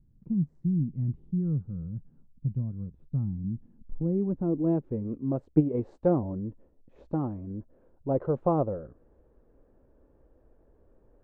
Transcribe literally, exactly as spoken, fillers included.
can see and hear her, the daughter of Stein, play without laughing must be a stone, Stein, like her father.